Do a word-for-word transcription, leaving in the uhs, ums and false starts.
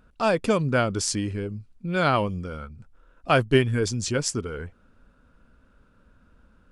I come down to see him, now and then. I've been here since yesterday.